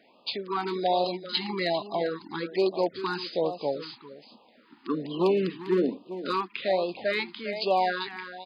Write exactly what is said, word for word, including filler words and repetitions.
to one of my Gmail or my Google Plus circles. Please do. Okay, thank you, Jack.